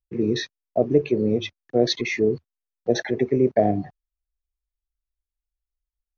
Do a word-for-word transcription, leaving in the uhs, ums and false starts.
release, "Public Image: Trust Issue" was critically panned.